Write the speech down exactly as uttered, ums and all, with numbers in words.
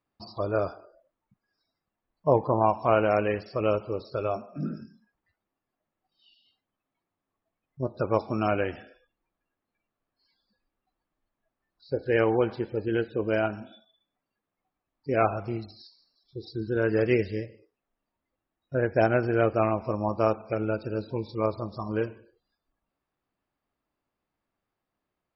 الصلاة أو كما قال عليه الصلاة والسلام متفق عليه. صفحه اول چې فضیلت و بیان کیا حدیث جو سلسلہ جاری ہے حضرت انس رضی اللہ تعالیٰ عنہ فرماتا کہ اللہ کے رسول صلی اللہ علیہ وسلم څنګه